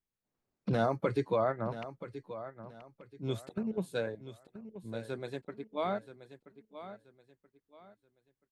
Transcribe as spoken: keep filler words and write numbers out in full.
Não, particular, não. Não, particular, não. Não, No particular, stand não. não sei, No stand não mas, sei. mas em particular, Mas, mas em particular, mas em particular, mas em particular.